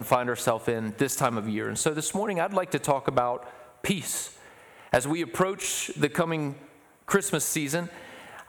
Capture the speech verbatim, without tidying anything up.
find ourselves in this time of year. And so this morning I'd like to talk about peace. As we approach the coming Christmas season,